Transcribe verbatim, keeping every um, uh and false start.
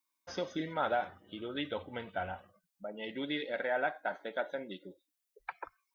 Animazio-filma da, irudi dokumentala, baina irudi errealak tartekatzen ditu.